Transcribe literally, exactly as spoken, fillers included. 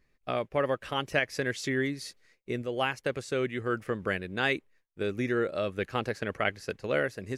uh, part of our Contact Center series. In the last episode, you heard from Brandon Knight, the leader of the Contact Center practice at Telarus, and his